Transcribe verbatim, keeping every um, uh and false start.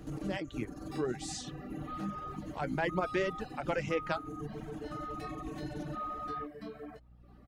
Thank you, Bruce. I made my bed, I got a haircut.